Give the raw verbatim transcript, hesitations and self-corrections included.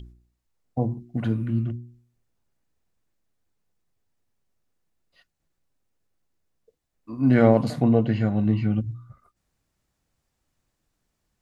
Oh, gute Miene. Ja, das wundert dich aber nicht, oder?